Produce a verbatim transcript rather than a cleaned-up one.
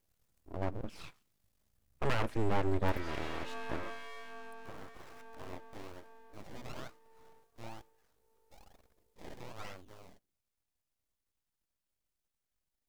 olabilir. Ama harflerle görmüyorum işte.